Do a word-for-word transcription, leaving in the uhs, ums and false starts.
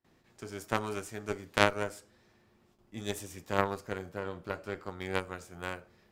Entonces estamos haciendo guitarras y necesitábamos calentar un plato de comida para cenar.